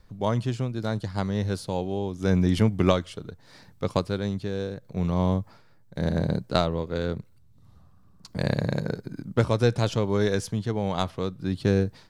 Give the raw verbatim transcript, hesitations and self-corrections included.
بانکشون دیدن که همه حساب و زندگیشون بلاک شده به خاطر اینکه اونا در واقع به خاطر تشابه اسمی که با اون افرادی که